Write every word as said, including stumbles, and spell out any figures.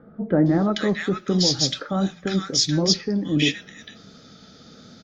A dynamical system will have constants of motion in its